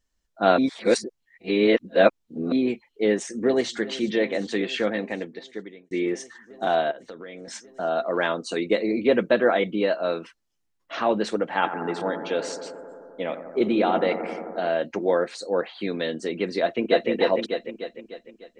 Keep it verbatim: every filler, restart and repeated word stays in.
Um, he is really strategic, and so you show him kind of distributing these uh, the rings uh, around, so you get you get a better idea of how this would have happened. These weren't just, you know, idiotic uh, dwarfs or humans. It gives you, I think, I think it helps.